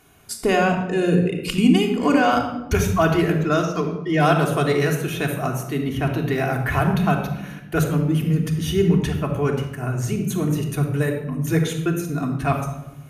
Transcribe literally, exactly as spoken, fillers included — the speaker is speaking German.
Aus der äh, Klinik oder? Das war die Entlassung. Ja, das war der erste Chefarzt, den ich hatte, der erkannt hat, dass man mich mit Chemotherapeutika, siebenundzwanzig Tabletten und sechs Spritzen am Tag